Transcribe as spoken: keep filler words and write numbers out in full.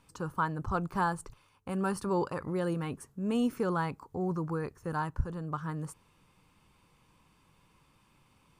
to find the podcast. And most of all, it really makes me feel like all the work that I put in behind this